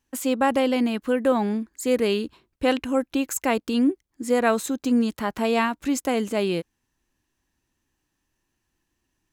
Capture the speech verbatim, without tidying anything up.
माखासे बादायलायनायफोर दं, जेरै फेल्टहर्टिग स्काईटिं, जेराव शुटिंनि थाथाया फ्रीस्टाइल जायो।